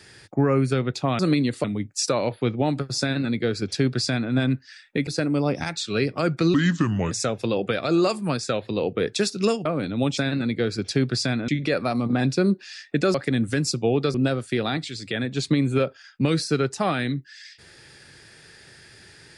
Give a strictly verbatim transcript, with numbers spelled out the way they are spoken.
grows over time. Doesn't mean you're fine. We start off with one percent and it goes to two percent and then it goes and we're like, actually, I believe in myself a little bit. I love myself a little bit, just a little going. And once then it goes to two percent and you get that momentum, it does fucking invincible. It doesn't never feel anxious again. It just means that most of the time,